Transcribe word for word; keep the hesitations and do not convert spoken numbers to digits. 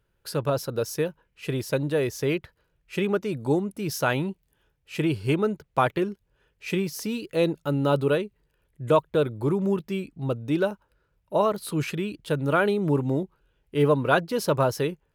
लोकसभा सदस्य Shri Sanjay Seth, Shrimati Gomti Sai, Shri Hemant Patil, Shri CN. Annadurai, doctor Gurumurthy मद्दिला और सुश्री चंद्राणी मुर्मू एवं राज्यसभा से